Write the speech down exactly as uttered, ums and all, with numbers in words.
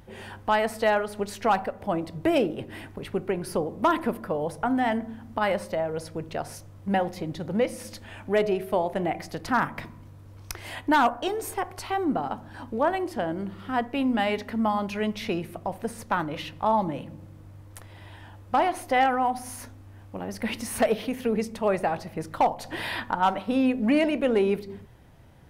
Ballesteros would strike at point B, which would bring salt back, of course, and then Ballesteros would just melt into the mist, ready for the next attack. Now, in September, Wellington had been made Commander-in-Chief of the Spanish army. Ballesteros, well, I was going to say he threw his toys out of his cot. Um, he really believed